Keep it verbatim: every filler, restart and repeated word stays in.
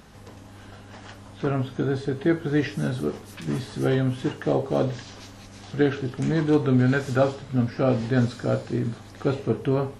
Cerams, ka esat iepazīšanies visi, vai jums ir kaut kādi priekšlikumi iebildumi, ja ne, tad apstiprinam šādu dienas kārtību. Kas par to?